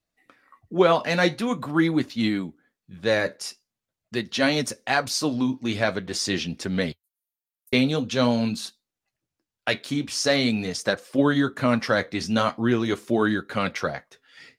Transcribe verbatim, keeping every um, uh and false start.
Well, and I do agree with you that the Giants absolutely have a decision to make. Daniel Jones, I keep saying this, that four-year contract is not really a four-year contract.